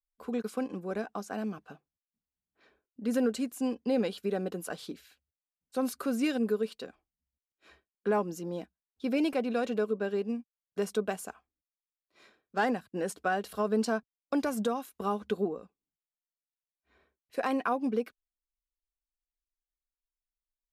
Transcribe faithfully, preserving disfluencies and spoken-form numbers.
Kugel gefunden wurde, aus einer Mappe. Diese Notizen nehme ich wieder mit ins Archiv. Sonst kursieren Gerüchte. Glauben Sie mir, je weniger die Leute darüber reden, desto besser. Weihnachten ist bald, Frau Winter, und das Dorf braucht Ruhe. Für einen Augenblick